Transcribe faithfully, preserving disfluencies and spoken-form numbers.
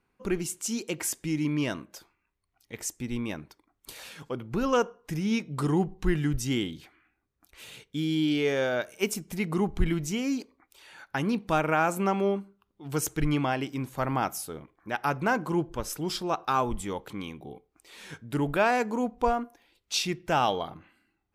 провести эксперимент. Эксперимент. Вот было три группы людей. И эти три группы людей, они по-разному воспринимали информацию. Одна группа слушала аудиокнигу, другая группа читала.